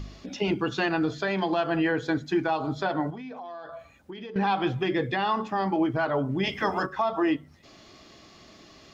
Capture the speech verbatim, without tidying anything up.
eighteen percent in the same eleven years since two thousand seven. We are, we didn't have as big a downturn, but we've had a weaker recovery.